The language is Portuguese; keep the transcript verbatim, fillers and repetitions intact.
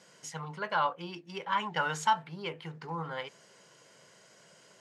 Isso é muito legal. E e ah, então, eu sabia que o Duna